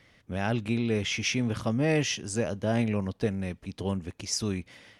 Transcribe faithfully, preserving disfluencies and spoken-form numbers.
מעל גיל שישים וחמש זה עדיין לא נותן פתרון וכיסוי